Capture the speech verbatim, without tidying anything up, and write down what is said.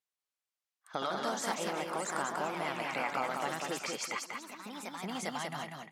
Lontoossa ei ole koskaan kolmea metriä kauempana Fliksistä. Niin se vain on.